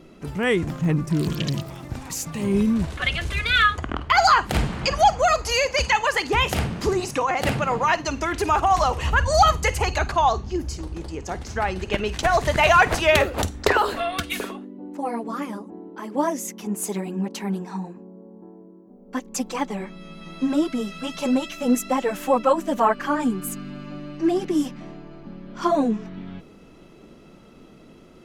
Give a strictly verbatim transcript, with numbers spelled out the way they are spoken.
The brain tend to uh, stain. Putting us through now. Ella! In what world do you think that was a yes? Please go ahead and put a random through to my holo. I'd love to take a call. You two idiots are trying to get me killed today, aren't you? Oh, you know. For a while, I was considering returning home. But together, maybe we can make things better for both of our kinds. Maybe home